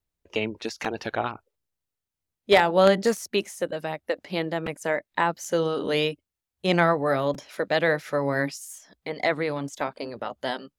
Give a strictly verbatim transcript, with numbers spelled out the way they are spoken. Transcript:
the game just kind of took off. Yeah, well, it just speaks to the fact that pandemics are absolutely in our world, for better or for worse, and everyone's talking about them.